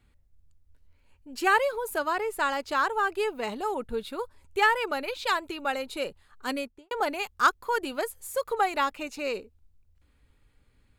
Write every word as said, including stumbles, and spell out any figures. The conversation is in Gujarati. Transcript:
જ્યારે હું સવારે સાડા ચાર વાગ્યે વહેલો ઊઠું છું ત્યારે મને શાંતિ મળે છે અને તે મને આખો દિવસ સુખમય રાખે છે.